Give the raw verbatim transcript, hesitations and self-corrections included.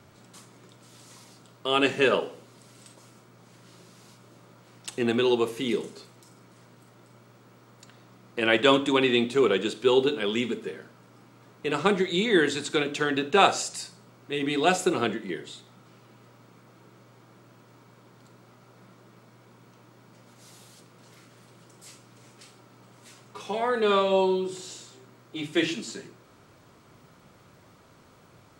on a hill, in the middle of a field, and I don't do anything to it, I just build it and I leave it there, in a hundred years it's going to turn to dust, maybe less than a hundred years. Carnot's efficiency.